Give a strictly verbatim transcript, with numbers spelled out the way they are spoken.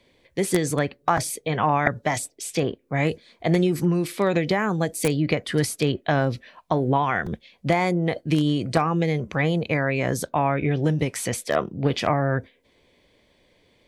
This is like us in our best state, right? And then you've moved further down. Let's say you get to a state of alarm. Then the dominant brain areas are your limbic system, which are